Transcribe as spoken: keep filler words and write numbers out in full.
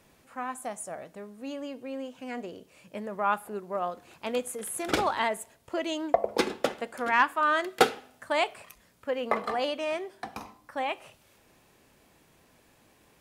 processor. They're really, really handy in the raw food world. And it's as simple as putting the carafe on, click, putting the blade in, click,